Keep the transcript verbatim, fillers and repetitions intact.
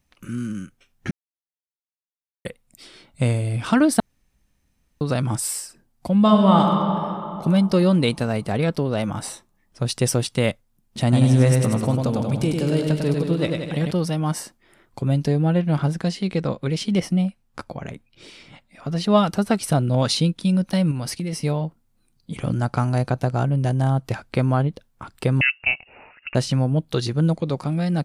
うん。えー、はるさん、ありがとうございます。こんばんは。コメント読んでいただいてありがとうございます。そしてそして、ジャニーズ ウエストのコントも見ていただいたということで、ありがとうございます。コメント読まれるの恥ずかしいけど、嬉しいですね。かっこ笑い。私は田崎さんのシンキングタイムも好きですよ。いろんな考え方があるんだなーって発見もあり、発見も、私ももっと自分のことを考えな